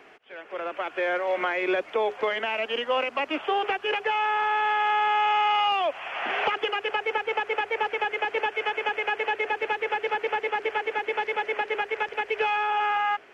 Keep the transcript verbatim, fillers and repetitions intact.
C'è ancora da parte a Roma il tocco in area di rigore, Batistuta, tira gol! Batti, batti, batti, batti, batti, batti, batti, batti, batti, batti, batti, batti, batti, batti, batti, batti, batti, batti, batti, batti, batti, batti, batti, batti, batti, batti, batti, batti, gol!